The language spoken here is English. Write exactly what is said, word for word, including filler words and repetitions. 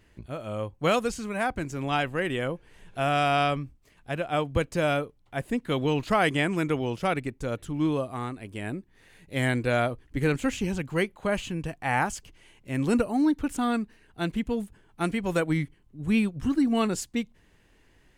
Uh-oh. Well, this is what happens in live radio. Um, I, I, but uh, I think uh, we'll try again. Linda will try to get uh, Tallulah on again. And uh, because I'm sure she has a great question to ask. And Linda only puts on on people on people that we we really want to speak.